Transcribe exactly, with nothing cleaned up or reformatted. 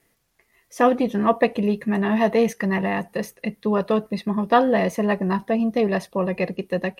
Saudid on OPEC-i liikmena ühed eeskõnelejatest, et tuua tootmismahud alla ja sellega nafta hinda ülespoole kergitada.